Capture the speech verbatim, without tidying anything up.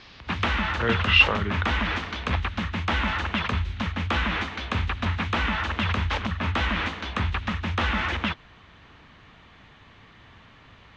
Эх, шарик.